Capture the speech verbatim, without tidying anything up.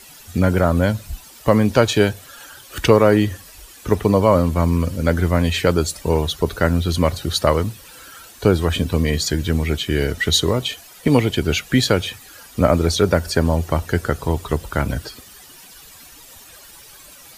nagrane. Pamiętacie, wczoraj proponowałem Wam nagrywanie świadectw o spotkaniu ze zmartwychwstałym. To jest właśnie to miejsce, gdzie możecie je przesyłać i możecie też pisać na adres redakcja małpa k k k kropka net.